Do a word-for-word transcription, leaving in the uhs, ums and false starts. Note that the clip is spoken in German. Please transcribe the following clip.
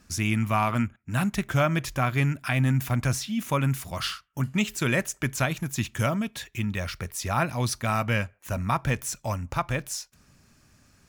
sehen waren, nannte Kermit darin einen fantasievollen Frosch. Und nicht zuletzt bezeichnet sich Kermit in der Spezialausgabe The Muppets on Puppets